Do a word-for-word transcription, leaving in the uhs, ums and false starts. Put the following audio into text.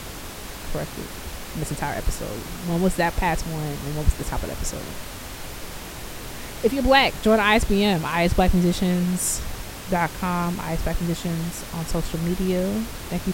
correctly in this entire episode. When was that past one, and what was the top of the episode? If you're black, join I S B M, I S black musicians dot com, I S black musicians on social media. Thank you